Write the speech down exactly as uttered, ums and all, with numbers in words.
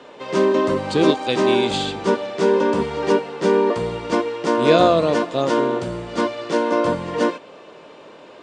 تلقنيش يا رب قانون.